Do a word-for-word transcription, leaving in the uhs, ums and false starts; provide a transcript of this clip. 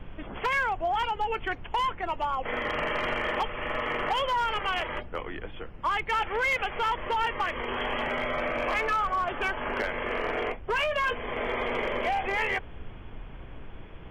It's terrible. I don't know what you're talking about. Oh, hold on a minute. Oh, yes, sir. I got Remus outside my... Hang on, Isaac. Okay. Remus! Can't hear you.